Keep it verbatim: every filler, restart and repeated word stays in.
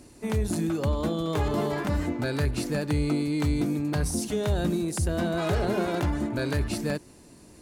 yüzü al, meleklerin meskeni sen, melekler